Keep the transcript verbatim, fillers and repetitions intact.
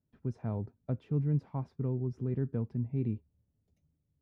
was held, a children's hospital was later built in Haiti.